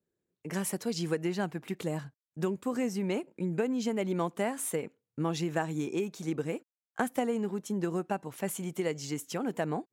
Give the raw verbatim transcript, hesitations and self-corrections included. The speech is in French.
Grâce à toi, j'y vois déjà un peu plus clair. Donc pour résumer, une bonne hygiène alimentaire, c'est manger varié et équilibré, installer une routine de repas pour faciliter la digestion notamment,